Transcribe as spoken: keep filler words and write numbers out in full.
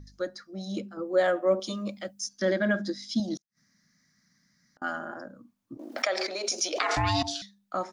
but we uh, were working at the level of the field. Uh, calculated the average of